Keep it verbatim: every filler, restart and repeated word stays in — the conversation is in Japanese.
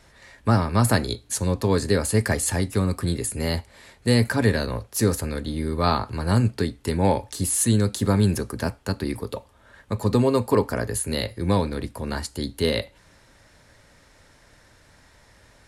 まあまさにその当時では世界最強の国ですね。で、彼らの強さの理由は、まあなんといっても生粋の騎馬民族だったということ。まあ、子供の頃からですね、馬を乗りこなしていて、